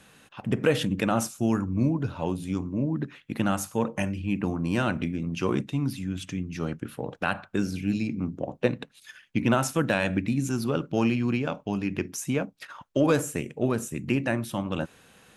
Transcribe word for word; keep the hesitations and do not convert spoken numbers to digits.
Depression, you can ask for mood. How's your mood? You can ask for anhedonia. Do you enjoy things you used to enjoy before? That is really important. You can ask for diabetes as well, polyuria, polydipsia, O S A, O S A, daytime somnolence.